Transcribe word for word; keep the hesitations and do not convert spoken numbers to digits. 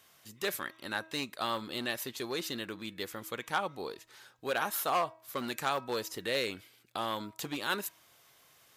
It's different. And I think um, in that situation, it'll be different for the Cowboys. What I saw from the Cowboys today, um, to be honest,